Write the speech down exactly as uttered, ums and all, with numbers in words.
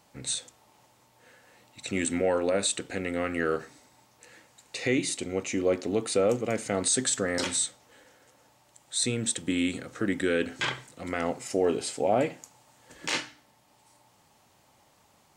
You can use more or less depending on your taste and what you like the looks of, but I found six strands seems to be a pretty good amount for this fly.